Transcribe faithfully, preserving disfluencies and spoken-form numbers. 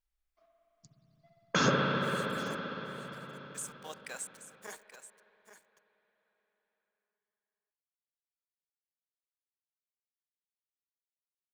Es un podcast, es un podcast.